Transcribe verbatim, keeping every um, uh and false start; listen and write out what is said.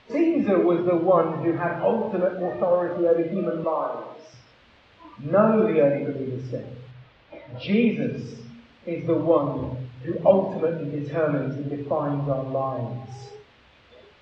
Caesar was the one who had ultimate authority over human lives. No, the early believers said. Jesus is the one who ultimately determines and defines our lives.